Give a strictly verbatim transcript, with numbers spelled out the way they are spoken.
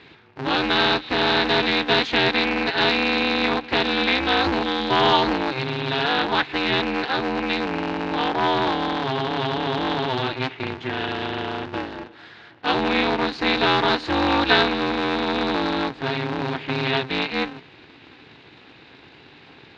وما كان لبشر أن يكلمه الله إلا وحيا أو من وراء حجاب أو يرسل رسولا فيوحي بإذنه